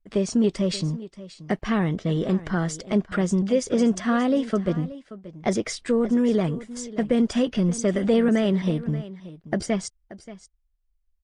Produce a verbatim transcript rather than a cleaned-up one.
this mutation, apparently in past and present, this is entirely forbidden, as extraordinary lengths have been taken so that they remain hidden. Obsessed.